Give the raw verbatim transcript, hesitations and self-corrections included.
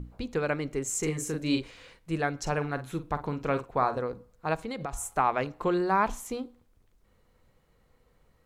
capito veramente il senso di, di lanciare una zuppa contro il quadro. Alla fine bastava incollarsi